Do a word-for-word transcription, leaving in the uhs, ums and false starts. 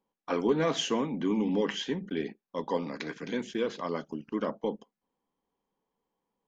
Algunas son de un humor simple o con referencias a la cultura pop.